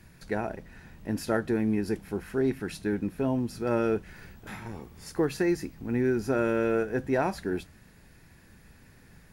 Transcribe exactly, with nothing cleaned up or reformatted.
guy and start doing music for free for student films. Uh, Scorsese, when he was uh, at the Oscars.